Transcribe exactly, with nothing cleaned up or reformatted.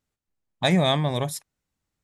ايوه يا عم، انا رحت